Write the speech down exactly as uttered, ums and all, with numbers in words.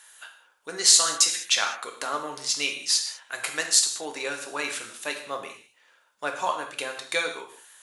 When this scientific chap got down on his knees and commenced to pull the earth away from the fake mummy, my partner began to gurgle.